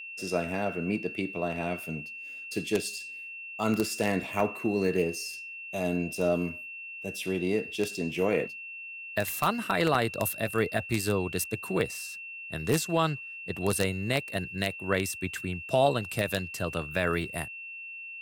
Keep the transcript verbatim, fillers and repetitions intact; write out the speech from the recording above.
I have and meet the people I have, and to just understand how cool it is. And um, that's really it. Just enjoy it. A fun highlight of every episode is the quiz. And this one, it was a neck and neck race between Paul and Kevin till the very end.